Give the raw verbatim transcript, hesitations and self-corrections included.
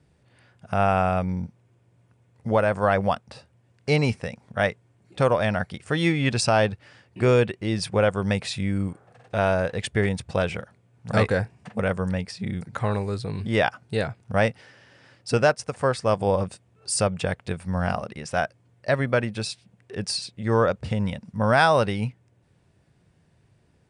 um, whatever I want. Anything, right? Total anarchy. For you, you decide good is whatever makes you uh, experience pleasure, right? Okay. Whatever makes you... Carnalism. Yeah. Yeah. Right? So that's the first level of subjective morality, is that everybody just... It's your opinion. Morality